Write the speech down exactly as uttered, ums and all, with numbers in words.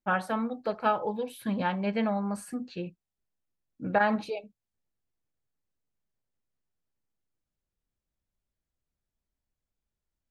Çağırsan mutlaka olursun, yani neden olmasın ki? Bence